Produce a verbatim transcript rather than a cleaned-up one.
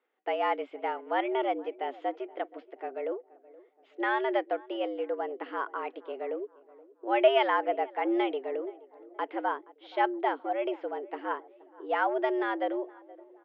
ತಯಾರಿಸಿದ ವರ್ಣರಂಜಿತ ಸಚಿತ್ರ ಪುಸ್ತಕಗಳು, ಸ್ನಾನದ ತೊಟ್ಟಿಯಲ್ಲಿಡುವಂತಹ ಆಟಿಕೆಗಳು, ಒಡೆಯಲಾಗದ ಕನ್ನಡಿಗಳು ಅಥವಾ ಶಬ್ದ ಹೊರಡಿಸುವಂತಹ ಯಾವುದನ್ನಾದರೂ